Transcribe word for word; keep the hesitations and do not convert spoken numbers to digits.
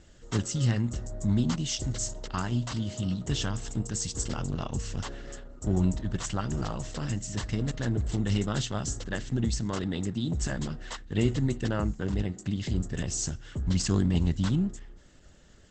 Weil sie haben mindestens eine gleiche Leidenschaft und das ist das Langlaufen. Und über das Langlaufen haben sie sich kennengelernt und gefunden, hey, weißt du was, treffen wir uns mal im Engadin zusammen, reden miteinander, weil wir haben gleiche Interessen. Und wieso im Engadin?